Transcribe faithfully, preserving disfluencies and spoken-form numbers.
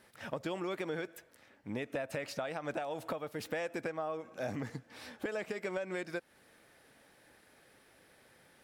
Und darum schauen wir heute nicht den Text an, ich habe mir den Aufgabe für später mal. Ähm, vielleicht irgendwann wieder.